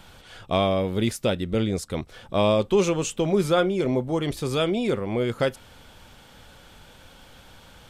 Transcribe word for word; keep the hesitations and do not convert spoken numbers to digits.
а, в Рейхстаге берлинском. А, тоже вот, что мы за мир, мы боремся за мир, мы хотим...